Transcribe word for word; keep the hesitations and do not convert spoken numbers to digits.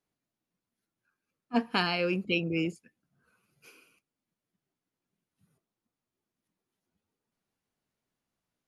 Eu entendo isso.